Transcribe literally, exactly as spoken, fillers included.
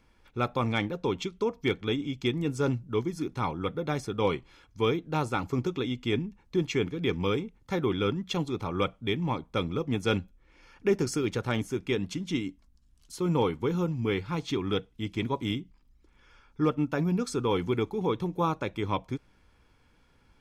là toàn ngành đã tổ chức tốt việc lấy ý kiến nhân dân đối với dự thảo luật đất đai sửa đổi với đa dạng phương thức lấy ý kiến, tuyên truyền các điểm mới, thay đổi lớn trong dự thảo luật đến mọi tầng lớp nhân dân. Đây thực sự trở thành sự kiện chính trị sôi nổi với hơn mười hai triệu lượt ý kiến góp ý. Luật Tài nguyên nước sửa đổi vừa được Quốc hội thông qua tại kỳ họp thứ